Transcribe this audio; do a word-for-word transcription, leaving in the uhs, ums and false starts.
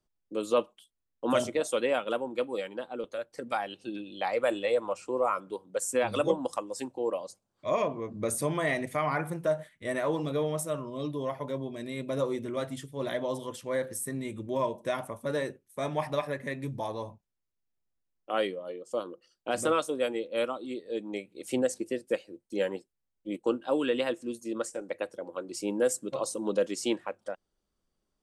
بالظبط. هم عشان كده السعوديه اغلبهم جابوا يعني نقلوا ثلاث ارباع اللعيبه اللي هي مشهوره عندهم، بس اغلبهم مخلصين كوره اصلا. اه بس هم يعني فاهم، عارف انت يعني اول ما جابوا مثلا رونالدو وراحوا جابوا ماني، بداوا دلوقتي يشوفوا لعيبه اصغر شويه في السن يجيبوها وبتاع، فبدات فاهم واحده واحده كده تجيب بعضها. ايوه ايوه فاهمه. بس انا اقصد يعني رايي ان في ناس كتير تح... يعني يكون اولى ليها الفلوس دي، مثلا دكاتره، مهندسين، ناس بتأصل، مدرسين حتى.